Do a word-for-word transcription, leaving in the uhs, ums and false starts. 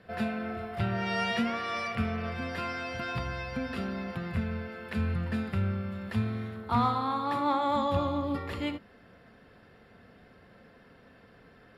I'll pick